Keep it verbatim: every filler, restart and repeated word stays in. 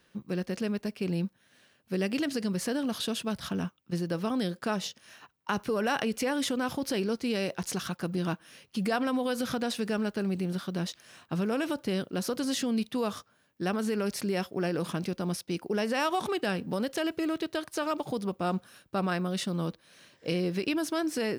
ולתת להם את הכלים, ולהגיד להם זה גם בסדר לחשוש בהתחלה, וזה דבר נרכש. הפעולה, היציאה הראשונה החוצה היא לא תהיה הצלחה כבירה, כי גם למורה זה חדש וגם לתלמידים זה חדש, אבל לא לוותר, לעשות איזשהו ניתוח, למה זה לא הצליח, אולי לא הכנתי אותה מספיק, אולי זה היה ארוך מדי, בוא נצא לפעילות יותר קצרה בחוץ בפעם, פעמיים הראשונות, ועם הזמן זה,